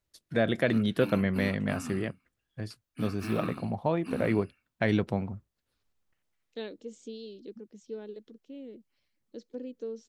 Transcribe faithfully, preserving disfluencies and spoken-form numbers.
Darle cariñito también me, me hace bien. Es- no sé si vale como hobby, pero ahí voy, ahí lo pongo. Claro que sí, yo creo que sí vale porque los perritos